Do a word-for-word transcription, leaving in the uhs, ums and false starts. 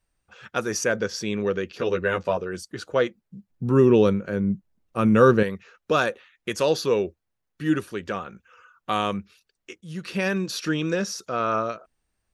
as I said, the scene where they kill their grandfather is, is quite brutal and, and unnerving, but it's also beautifully done. Um, you can stream this uh,